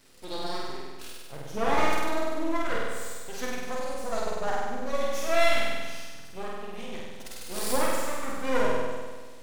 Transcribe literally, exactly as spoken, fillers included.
for the market. A job for the tourists. There should be places that I go back. You may change. It's more convenient. When once they were built,